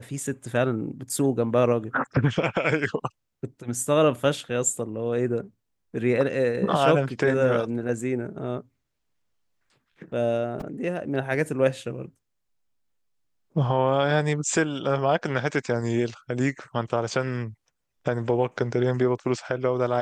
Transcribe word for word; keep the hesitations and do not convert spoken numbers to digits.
في ست فعلا بتسوق جنبها راجل. ايوه. كنت مستغرب فشخ يا اسطى، اللي هو ايه ده، ريال آه، عالم شوك تاني كده بقى. من الذين اه. فدي من الحاجات الوحشة برضه. ما هو يعني بس ال- انا معاك ان حته يعني الخليج، ما انت علشان يعني باباك كان تقريبا بيقبض فلوس حلوه وده